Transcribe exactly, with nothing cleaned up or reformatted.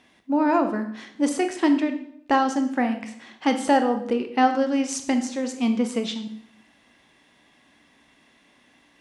Moreover, the six hundred thousand francs had settled the elderly spinster's indecision.